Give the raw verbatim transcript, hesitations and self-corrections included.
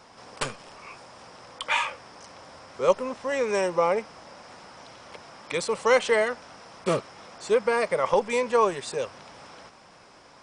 Welcome to Freeland, everybody. Get some fresh air. Sit back, and I hope you enjoy yourself.